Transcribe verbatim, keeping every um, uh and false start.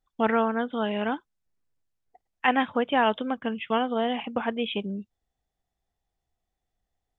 مرة وانا صغيرة، انا اخواتي على طول ما كانوش وانا صغيرة يحبوا حد يشيلني.